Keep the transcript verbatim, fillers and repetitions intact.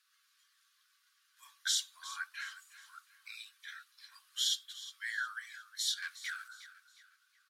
Spot eight close to Marion Center.